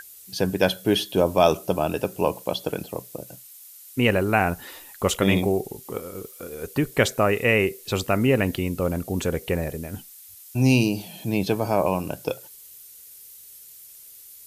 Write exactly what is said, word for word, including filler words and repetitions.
sen pitäisi pystyä välttämään niitä blockbusterin droppeja. Mielellään, koska niin. Niin kuin, tykkäs tai ei, se on sitä mielenkiintoinen, kun se ei ole geneerinen. Niin, niin se vähän on, että